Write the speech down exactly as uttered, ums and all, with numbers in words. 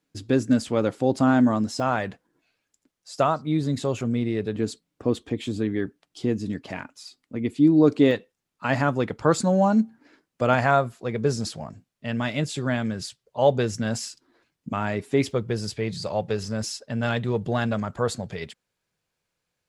business, whether full-time or on the side, stop using social media to just post pictures of your kids and your cats. Like if you look at, I have like a personal one, but I have like a business one, and my Instagram is all business. My Facebook business page is all business. And then I do a blend on my personal page.